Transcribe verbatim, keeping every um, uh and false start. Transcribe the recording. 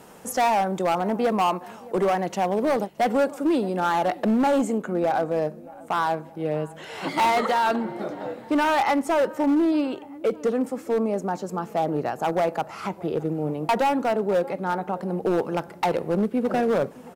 Stay home, do I want to be a mom, or do I want to travel the world? That worked for me. You know, I had an amazing career over five years. And, um, you know, and so for me, it didn't fulfill me as much as my family does. I wake up happy every morning. I don't go to work at nine o'clock in the morning, or like eight, when do people go to work?